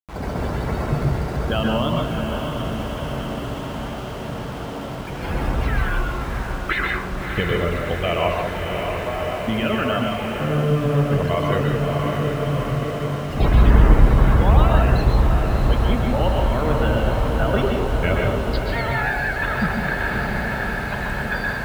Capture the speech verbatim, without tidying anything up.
Down one. Okay, we have to pull that off. You get it or not? I'm about to. Why? Like, you fall far with a belly? Yeah.